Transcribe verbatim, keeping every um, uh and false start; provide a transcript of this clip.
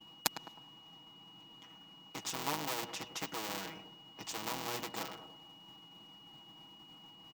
It's a long way to Tipperary. It's a long way to go.